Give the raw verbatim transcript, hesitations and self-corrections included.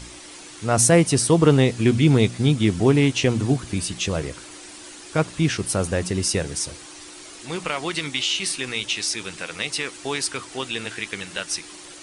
На сайте собраны любимые книги более чем двух тысяч человек. Как пишут создатели сервиса: мы проводим бесчисленные часы в интернете в поисках подлинных рекомендаций.